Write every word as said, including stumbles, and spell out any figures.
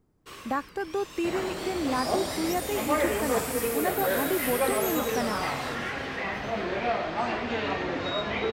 Doctor ᱫᱚ ᱛᱤᱨᱮ ᱢᱤᱫᱴᱮᱱ ᱞᱟᱹᱴᱩ ᱥᱩᱭ ᱟᱛᱮᱭ ᱦᱤᱡᱩᱜ ᱠᱟᱱᱟ᱾ ᱚᱱᱟ ᱫᱚ ᱟᱹᱰᱤ ᱵᱚᱛᱚᱨ ᱧᱮᱞᱚᱜ ᱠᱟᱱᱟ᱾